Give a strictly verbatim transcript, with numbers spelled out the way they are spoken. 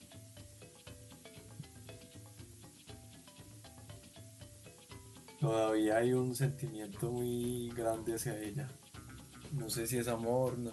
Todavía hay un sentimiento muy grande hacia ella. No sé si es amor, no